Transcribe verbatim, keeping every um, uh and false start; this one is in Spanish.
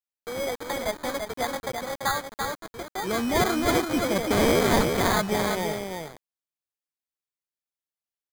Los morros no les picotean, cabo.